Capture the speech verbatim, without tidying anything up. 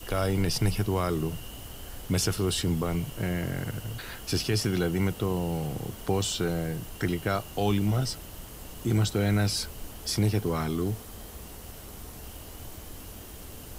είναι συνέχεια του άλλου μέσα σε αυτό το σύμπαν, ε, σε σχέση δηλαδή με το πώς ε, τελικά όλοι μας είμαστε ο ένας συνέχεια του άλλου